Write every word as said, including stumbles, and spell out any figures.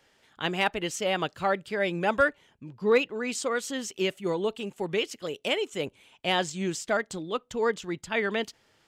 I'm happy to say I'm a card-carrying member. Great resources if you're looking for basically anything as you start to look towards retirement.